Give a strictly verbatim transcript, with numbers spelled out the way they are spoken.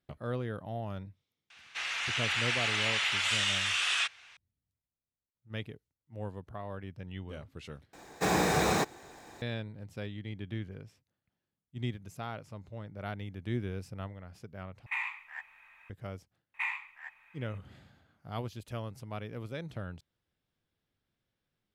earlier on because nobody else is going to make it more of a priority than you will. Yeah, for sure. And, and say, you need to do this. You need to decide at some point that I need to do this, and I'm going to sit down and talk. Because, you know, I was just telling somebody, it was interns.